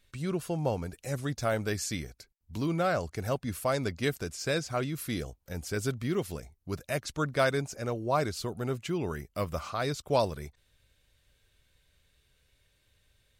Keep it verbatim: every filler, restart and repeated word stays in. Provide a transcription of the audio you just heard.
beautiful moment every time they see it. Blue Nile can help you find the gift that says how you feel and says it beautifully, with expert guidance and a wide assortment of jewelry of the highest quality.